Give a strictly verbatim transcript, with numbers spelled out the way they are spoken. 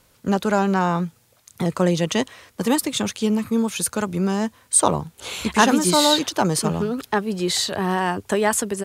naturalna kolej rzeczy. Natomiast te książki jednak mimo wszystko robimy solo. I piszemy solo i czytamy solo. Mhm. A widzisz, to ja sobie